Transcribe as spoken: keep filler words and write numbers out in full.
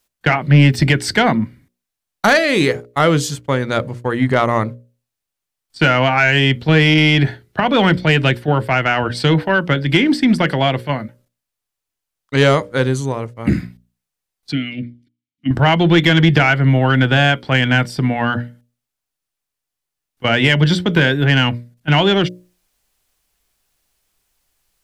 got me to get Scum. Hey, I was just playing that before you got on. So I played, probably only played like four or five hours so far, but the game seems like a lot of fun. Yeah, it is a lot of fun. So I'm probably going to be diving more into that, playing that some more. But yeah, but just with the, you know, and all the other